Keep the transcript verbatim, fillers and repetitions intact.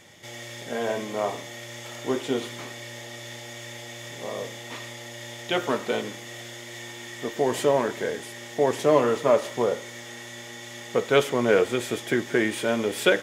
and uh, which is uh, different than the four-cylinder case. Four-cylinder is not split, but this one is. This is two-piece, and the six